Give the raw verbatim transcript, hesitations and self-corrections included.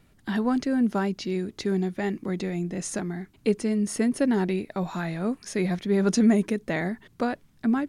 I want to invite you to an event we're doing this summer. It's in Cincinnati, Ohio, so you have to be able to make it there, but it might